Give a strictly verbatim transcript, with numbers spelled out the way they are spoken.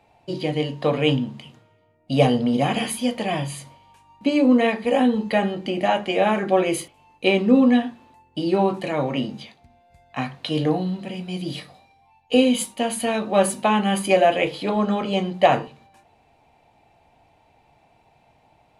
del torrente, y al mirar hacia atrás vi una gran cantidad de árboles en una y otra orilla. Aquel hombre me dijo: estas aguas van hacia la región oriental.